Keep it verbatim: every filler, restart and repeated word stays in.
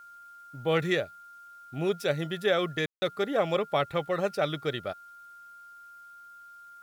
ବଢ଼ିଆ! ମୁଁ ଚାହିଁବି ଯେ ଆଉ ଡେରି ନକରି ଆମର ପାଠପଢ଼ା ଚାଲୁ କରିବା ।